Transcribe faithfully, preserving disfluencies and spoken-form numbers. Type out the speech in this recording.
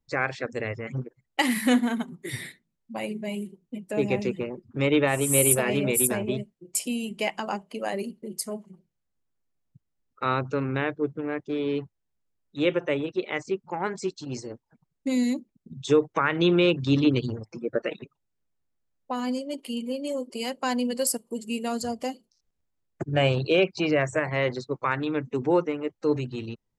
चार शब्द रह जाएंगे। भाई भाई, ये तो ठीक है है। ठीक है, मेरी बारी मेरी सही बारी है, मेरी सही बारी। है। ठीक है, अब आपकी बारी, पूछो। आ, तो मैं पूछूंगा कि ये बताइए कि ऐसी कौन सी चीज है हम्म। जो पानी में गीली नहीं होती है, बताइए। पानी में गीली नहीं होती है? पानी में तो सब कुछ गीला हो जाता है। नहीं, एक चीज ऐसा है जिसको पानी में डुबो देंगे तो भी गीली।